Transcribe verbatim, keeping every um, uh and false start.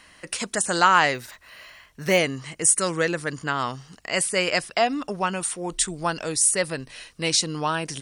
kept us alive then is still relevant now. S A F M one oh four to one oh seven nationwide.